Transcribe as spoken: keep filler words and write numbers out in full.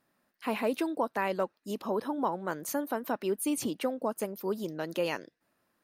係喺中國大陸以普通網民身份發表支持中國政府言論嘅人